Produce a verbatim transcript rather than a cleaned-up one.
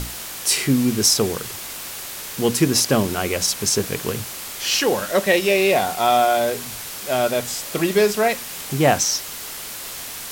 to the sword. Well, to the stone, I guess, specifically. Sure. Okay, yeah, yeah, yeah. Uh, uh, that's three biz, right? Yes.